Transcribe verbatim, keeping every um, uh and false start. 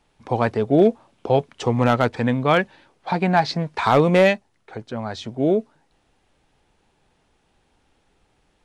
보가 되고 법 조문화가 되는 걸 확인하신 다음에 결정하시고